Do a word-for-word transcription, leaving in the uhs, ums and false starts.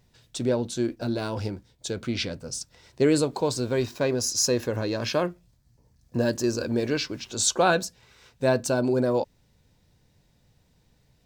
to be able to allow him to appreciate this. There is, of course, a very famous Sefer HaYashar, that is a Midrash which describes that um, when they were